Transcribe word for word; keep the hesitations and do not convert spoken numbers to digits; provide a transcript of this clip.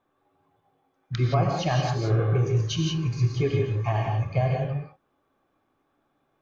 The Vice-Chancellor is the Chief Executive and Academic